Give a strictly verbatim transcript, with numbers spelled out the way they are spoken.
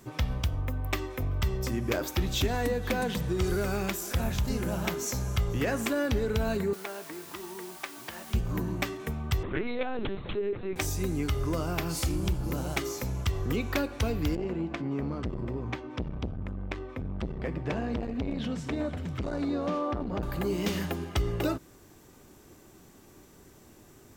Тебя встречая каждый раз, каждый раз я замираю на бегу, на бегу. В реальность этих синих глаз, синих глаз никак поверить не могу. Когда я вижу свет в твоем окне, то